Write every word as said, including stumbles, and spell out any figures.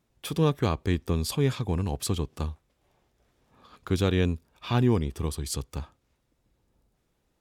초등학교 앞에 있던 서예 학원은 없어졌다. 그 자리엔 한의원이 들어서 있었다.